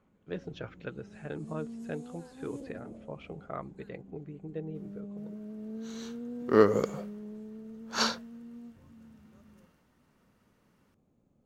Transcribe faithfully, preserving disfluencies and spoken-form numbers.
Wissenschaftler des Helmholtz-Zentrums für Ozeanforschung haben Bedenken wegen der Nebenwirkungen. Äh.